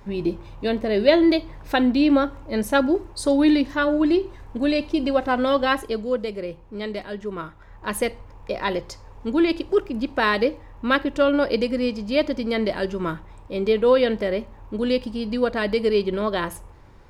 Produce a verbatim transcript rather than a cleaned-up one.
wiide yontere welde fandima en sabu so wili ha wuli nguleki diwata nogas e go degré nyande aljuma aset e alet nguleki ɓurki jippade maki tolno e degreji jeetati nyande aljuma e nde do yontere nguleki ki diwata degreji nogas